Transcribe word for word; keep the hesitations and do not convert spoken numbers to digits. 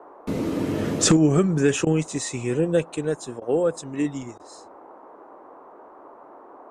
Tewhem d acu i tt-isegren akken ad tebɣu ad temlil yid-s.